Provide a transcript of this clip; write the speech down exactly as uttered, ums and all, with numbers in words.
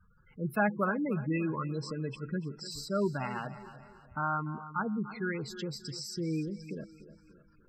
In fact, what I may do on this image, because it's so bad, um, I'd be curious just to see, let's get up here.